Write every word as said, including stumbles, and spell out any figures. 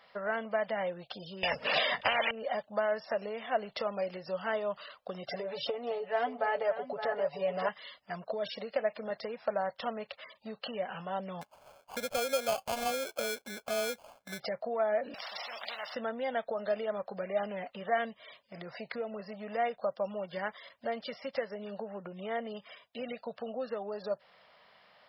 Ran baadaye wiki hii. Ali Akbar Saleh alitoa maelezo hayo kwenye televisheni ya Iran baada ya kukutana Vienna na mkuu wa shirika la kimataifa la Atomic Yukiya Amano. Shirika hilo la I A E A litakuwa linasimamia na kuangalia makubaliano ya Iran yaliyofikiwa mwezi Julai kwa pamoja na nchi sita zenye nguvu duniani ili kupunguza uwezo wa